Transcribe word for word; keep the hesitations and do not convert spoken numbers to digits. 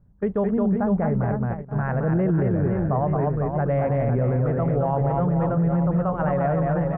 ไปโจ๊กนี่มึงตั้งใจมามามาแล้วก็เล่นเลยซ้อมเลยแสดงอย่างเดียวเลยไม่ต้องวอร์มไม่ต้องไม่ต้องไม่ต้องไม่ต้องอะไรแล้ว